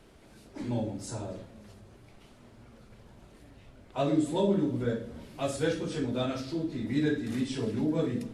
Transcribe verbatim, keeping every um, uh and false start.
Novom Sadu. Ali u slovu ljubve, a sve što ćemo danas čuti i vidjeti, bit će o ljubavi